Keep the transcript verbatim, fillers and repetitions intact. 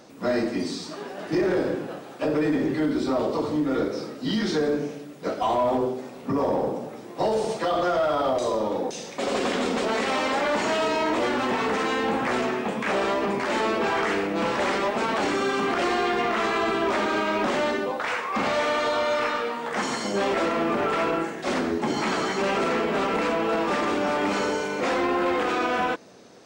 Meisjes, heren, en vrienden, je kunt de zaal toch niet meer uit. Hier zijn de oude blauw. Hofkapel!